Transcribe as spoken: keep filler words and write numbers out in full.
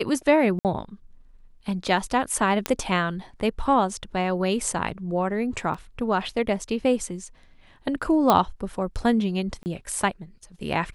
It was very warm, and just outside of the town they paused by a wayside watering trough to wash their dusty faces and cool off before plunging into the excitement of the afternoon.